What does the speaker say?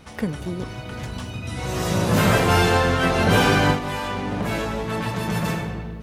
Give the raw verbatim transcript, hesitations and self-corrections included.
更低。